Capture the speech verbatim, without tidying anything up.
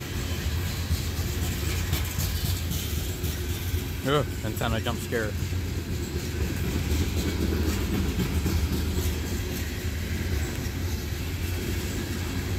Ugh, that sounded like a jump scare.